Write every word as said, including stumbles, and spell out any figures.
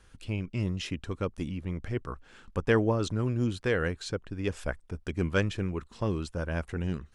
came in, she took up the evening paper, but there was no news there except to the effect that the convention would close that afternoon.